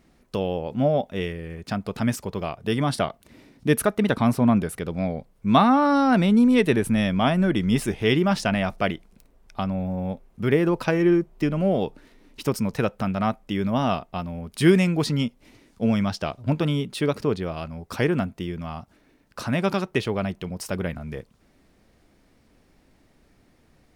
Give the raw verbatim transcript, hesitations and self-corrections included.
トも、えー、ちゃんと試すことができました。で使ってみた感想なんですけども、まあ目に見えてですね、前のよりミス減りましたね。やっぱりあのー、ブレードを変えるっていうのも一つの手だったんだなっていうのはあのじゅうねん越しに思いました。本当に中学当時はあの変えるなんていうのは金がかかってしょうがないって思ってたぐらいなんで。